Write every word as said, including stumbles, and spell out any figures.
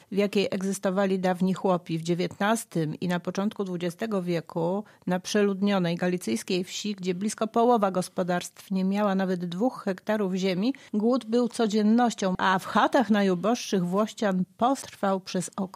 w jakiej egzystowali dawni chłopi w dziewiętnastym i na początku dwudziestego wieku na przeludnionej galicyjskiej wsi, gdzie blisko połowa gospodarstw nie miała nawet dwóch hektarów ziemi, głód był codziennością, a w chatach najuboższych włościan post trwał przez okres